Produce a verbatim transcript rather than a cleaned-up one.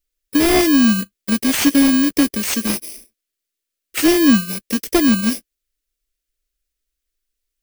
前に私が見た年がついにやってきたのね。